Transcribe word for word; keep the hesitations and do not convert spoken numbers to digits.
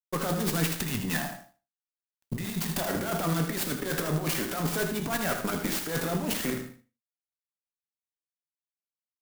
выходных, значит, три дня. Берите так, да, там написано пять рабочих, там, кстати, непонятно написано, пять рабочих или